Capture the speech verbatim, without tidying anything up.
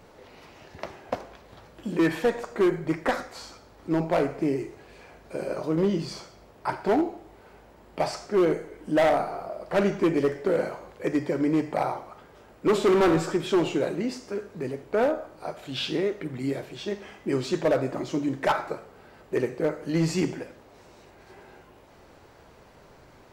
Le fait que des cartes n'ont pas été euh, remises à temps, parce que la qualité des lecteurs est déterminée par non seulement l'inscription sur la liste des lecteurs, affichés, publiés, affichés, mais aussi par la détention d'une carte des lecteurs lisible.